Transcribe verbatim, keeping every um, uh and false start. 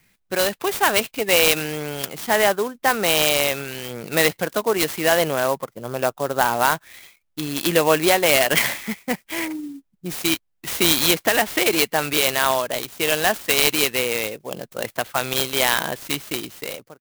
Pero después sabés que de ya de adulta me, me despertó curiosidad de nuevo, porque no me lo acordaba, y, y lo volví a leer. Y sí, sí, y está la serie también ahora, hicieron la serie de, bueno, toda esta familia, sí, sí, sí.